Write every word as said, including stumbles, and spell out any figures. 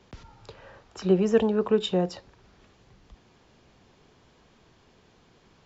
телевизор не выключать